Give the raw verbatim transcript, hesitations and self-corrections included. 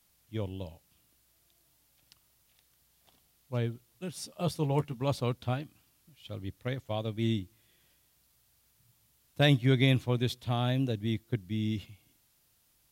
your law. Well, let's ask the Lord to bless our time. Shall we pray? Father, we thank you again for this time that we could be